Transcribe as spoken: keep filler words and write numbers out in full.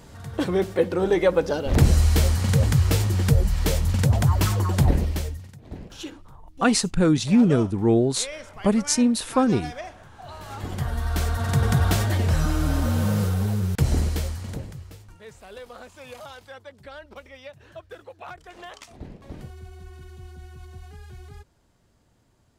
हमें पेट्रोल है क्या बचा रहा है? I suppose you know the rules, but it seems funny. साले वहां से यहाँ आते आते गांड फट गई है, अब तेरे को पार करना है।